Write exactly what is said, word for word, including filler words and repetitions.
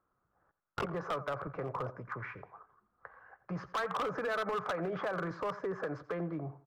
in the South African Constitution. Despite considerable financial resources and spending